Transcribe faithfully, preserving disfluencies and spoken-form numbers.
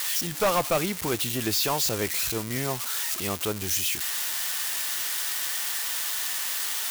Il part à Paris pour étudier les sciences avec Réaumur et Antoine de Jussieu.